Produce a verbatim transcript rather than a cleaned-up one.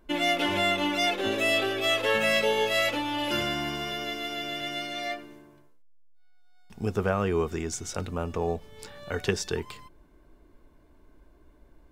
With the value of these, the sentimental, artistic,